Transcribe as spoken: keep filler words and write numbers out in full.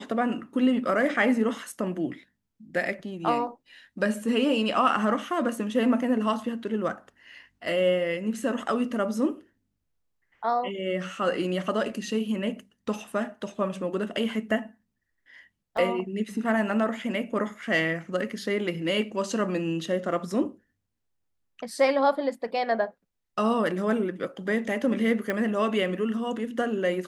طبعا كل اللي بيبقى رايح عايز يروح اسطنبول، ده اكيد يعني. اه. بس هي يعني اه هروحها، بس مش هي المكان اللي هقعد فيها طول الوقت. آه نفسي اروح قوي طرابزون. اه. آه ح... يعني حدائق الشاي هناك تحفة تحفة، مش موجودة في اي حتة. آه اه. نفسي فعلا ان انا اروح هناك واروح آه حدائق الشاي اللي هناك واشرب من شاي طرابزون. الشاي اللي هو في الاستكانة ده. اه اللي هو اللي بيبقى الكوبايه بتاعتهم، اللي هي كمان اللي هو بيعملوه اللي هو بيفضل